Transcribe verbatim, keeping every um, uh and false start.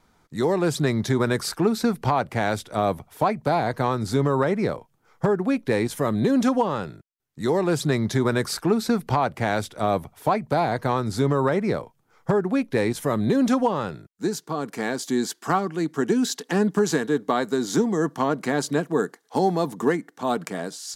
You're listening to an exclusive podcast of Fight Back on Zoomer Radio, heard weekdays from noon to one. You're listening to an exclusive podcast of Fight Back on Zoomer Radio, heard weekdays from noon to one. This podcast is proudly produced and presented by the Zoomer Podcast Network, home of great podcasts